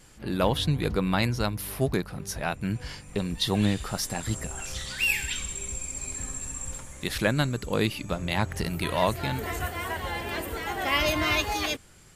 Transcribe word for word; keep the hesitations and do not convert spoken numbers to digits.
lauschen wir gemeinsam Vogelkonzerten im Dschungel Costa Ricas. Wir schlendern mit euch über Märkte in Georgien